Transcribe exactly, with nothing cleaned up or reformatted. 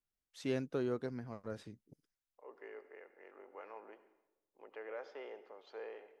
Siento yo que es mejor así. Ok, ok, ok, Luis. Bueno, Luis, muchas gracias y entonces